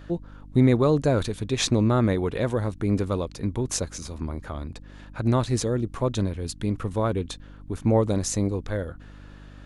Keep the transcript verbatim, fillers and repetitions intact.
We may well doubt if additional mammae would ever have been developed in both sexes of mankind, had not his early progenitors been provided with more than a single pair.